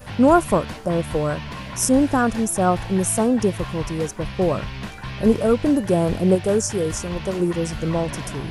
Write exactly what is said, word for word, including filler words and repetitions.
Norfolk, therefore, soon found himself in the same difficulty as before, and he opened again a negotiation with the leaders of the multitude.